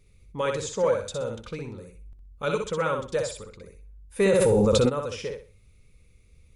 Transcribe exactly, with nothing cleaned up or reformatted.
My destroyer turned cleanly. I looked around desperately, fearful that another ship